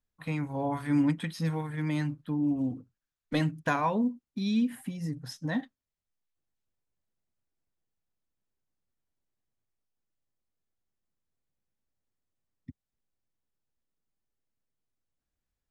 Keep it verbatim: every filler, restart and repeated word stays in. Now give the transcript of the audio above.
que envolve muito desenvolvimento mental e físico, né?